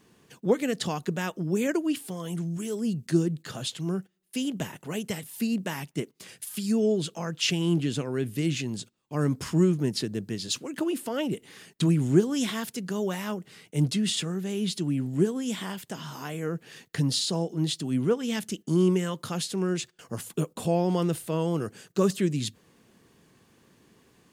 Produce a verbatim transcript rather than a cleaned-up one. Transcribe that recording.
We're going to talk about where do we find really good customer feedback, right? That feedback that fuels our changes, our revisions, our improvements in the business. Where can we find it? Do we really have to go out and do surveys? Do we really have to hire consultants? Do we really have to email customers or f- call them on the phone or go through these